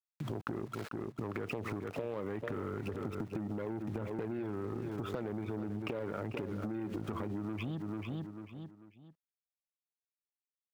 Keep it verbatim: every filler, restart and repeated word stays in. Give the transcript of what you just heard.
Donc, euh, donc euh, l'engagement que je prends avec euh, la société Imao d'installer euh, au sein de la maison médicale un cabinet de, de radiologie, biologie, biologie, biologie.